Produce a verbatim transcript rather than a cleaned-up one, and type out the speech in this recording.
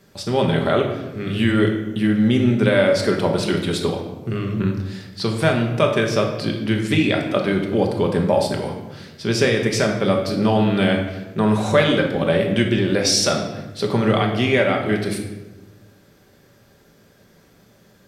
du vänjer dig själv, mm. ju, ju mindre ska du ta beslut just då. Mm. Mm. Så vänta tills att du, du vet att du åtgår till en basnivå. Så vi säger ett exempel att någon, någon skäller på dig, du blir ledsen, så kommer du agera utifrån